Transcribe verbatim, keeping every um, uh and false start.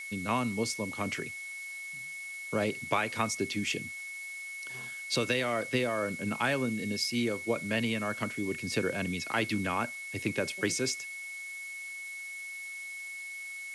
a non-Muslim country, right, by constitution. So they are they are an island in a sea of what many in our country would consider enemies. I do not. I think that's racist.